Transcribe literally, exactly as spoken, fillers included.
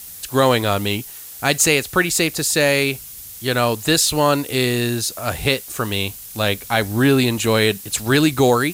It's growing on me. I'd say it's pretty safe to say, you know, this one is a hit for me. Like, I really enjoy it. It's really gory.